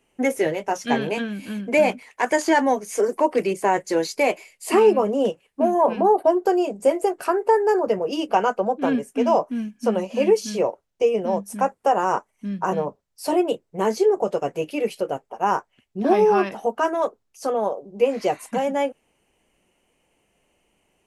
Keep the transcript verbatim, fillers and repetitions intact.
ですよね、確うん、かにね。うん、うん、うで、ん、私はもうすごくリサーチをして、うん、最後に、うん、もう、うん、もう本当に全然簡単なのでもいいかなと思ったんでうん、うん、すけど、うん、うん、そのヘルうん、うん、シオっていうのを使うん、ったら、うん、うん。あの、それに馴染むことができる人だったら、もうはいはい。他の、その、レンジは使えない